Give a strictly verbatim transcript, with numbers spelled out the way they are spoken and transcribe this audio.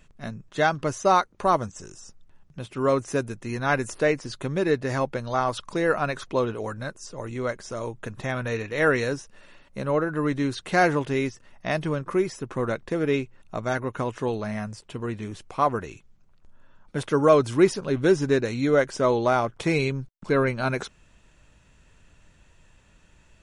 and Champasak provinces. Mister Rhodes said that the United States is committed to helping Laos clear unexploded ordnance, or U X O, contaminated areas in order to reduce casualties and to increase the productivity of agricultural lands to reduce poverty. Mister Rhodes recently visited a U X O Lao team clearing unexploded